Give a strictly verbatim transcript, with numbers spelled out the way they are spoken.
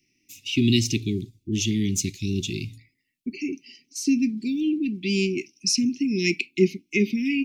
humanistic or Rogerian psychology. Okay, so the goal would be something like if if I